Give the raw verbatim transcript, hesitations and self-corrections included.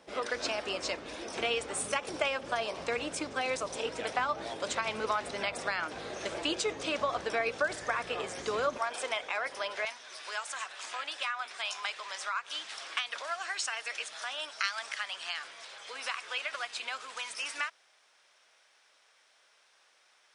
Poker Championship. Today is the second day of play and thirty-two players will take to the felt. They'll try and move on to the next round. The featured table of the very first bracket is Doyle Brunson and Eric Lindgren. We also have Cloney Gowan playing Michael Mizrachi, and Orla Hershiser is playing Alan Cunningham. We'll be back later to let you know who wins these matches.